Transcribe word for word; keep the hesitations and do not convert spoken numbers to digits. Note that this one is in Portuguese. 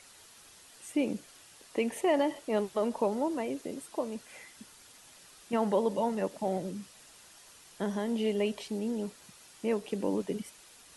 Sim, tem que ser, né? Eu não como, mas eles comem. E é um bolo bom, meu, com aham, de leite ninho. Meu, que bolo delicioso.